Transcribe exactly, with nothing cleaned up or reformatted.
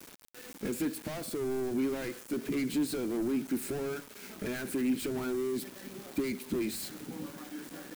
If it's possible, we like the pages of a week before and after each of one of these dates, please.